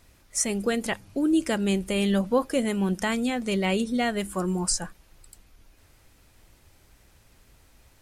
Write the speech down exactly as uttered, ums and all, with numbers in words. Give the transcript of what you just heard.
Se encuentra únicamente en los bosques de montaña de la isla de Formosa.